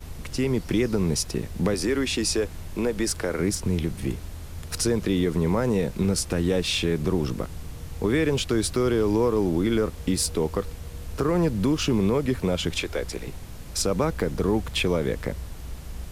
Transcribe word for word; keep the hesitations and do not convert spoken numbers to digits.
к теме преданности, базирующейся на бескорыстной любви. В центре ее внимания настоящая дружба. Уверен, что история Лорел Уиллер и Стокарт тронет души многих наших читателей. Собака – друг человека.